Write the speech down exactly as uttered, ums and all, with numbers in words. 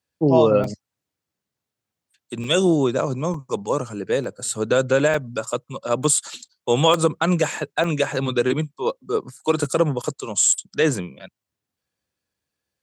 طه و مثلًا. دماغه لأ هو دماغه جبارة خلّي بالك، بس هو ده ده لاعب خط ن بُص هو معظم أنجح أنجح المدربين ب ب في كرة القدم بخط نُص، لازم يعني.